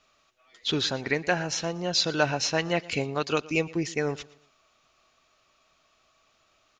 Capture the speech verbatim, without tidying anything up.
Sus sangrientas hazañas son las hazañas que en otro tiempo hicieron famoso al Imperio.